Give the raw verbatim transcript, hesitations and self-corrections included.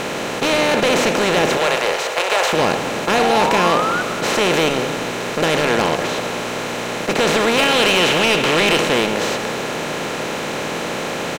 Yeah, basically that's what it is. And guess what? I walk out saving nine hundred dollars. Because the reality is we agree to things